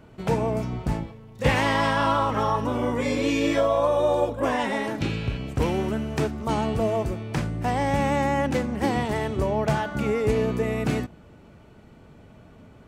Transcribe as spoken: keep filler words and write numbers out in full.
Down on the Rio Grande, strolling with my lover, hand in hand. Lord, I'd give anything.